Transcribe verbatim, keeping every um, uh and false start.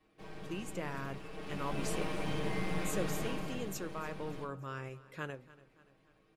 Please, Dad, and I'll be safe. So safety and survival were my kind of